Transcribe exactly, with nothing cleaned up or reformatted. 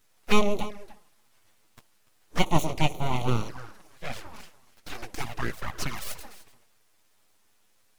And that doesn't take very long.